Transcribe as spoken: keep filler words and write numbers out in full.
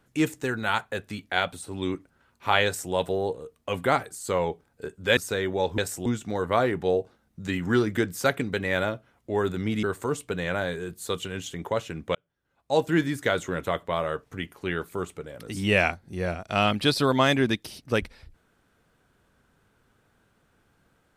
if they're not at the absolute highest level of guys. So they say, well, who's more valuable, the really good second banana or the mediocre first banana? It's such an interesting question, but all three of these guys we're going to talk about are pretty clear first bananas. Yeah, yeah. Um, just a reminder that, like,